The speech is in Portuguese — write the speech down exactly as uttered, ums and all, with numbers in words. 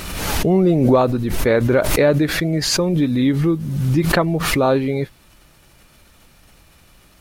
Um linguado de pedra é a definição de livro de camuflagem